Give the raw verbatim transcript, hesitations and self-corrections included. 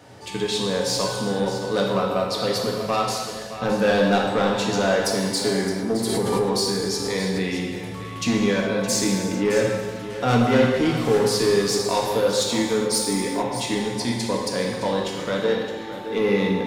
traditionally a sophomore level advanced placement class, and then that branches out into multiple courses in the junior and senior year. And the A P courses offer students the opportunity to obtain college credit in